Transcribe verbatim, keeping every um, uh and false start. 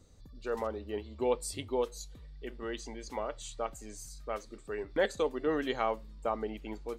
Germany again. He got he got a brace in this match. That is that's good for him. Next up, we don't really have that many things, but